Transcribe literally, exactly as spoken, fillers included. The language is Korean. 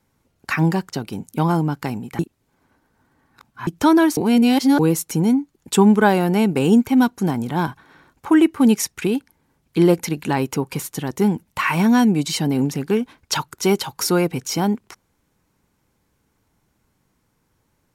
감각적인 영화음악가입니다. 이터널 오엔의 오에스티는 존 브라이언의 메인 테마뿐 아니라 폴리포닉 스프리, 일렉트릭 라이트 오케스트라 등 다양한 뮤지션의 음색을 적재적소에 배치한